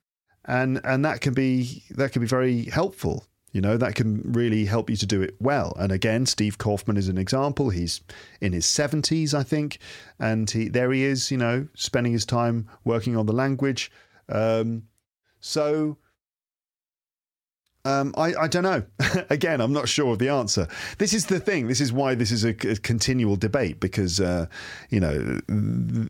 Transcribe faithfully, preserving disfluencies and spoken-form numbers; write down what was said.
And and that can be that can be very helpful. You know, that can really help you to do it well. And again, Steve Kaufman is an example. He's in his seventies, I think. And he, there he is, you know, spending his time working on the language. Um, so um, I, I don't know. Again, I'm not sure of the answer. This is the thing. This is why this is a, a continual debate, because, uh, you know,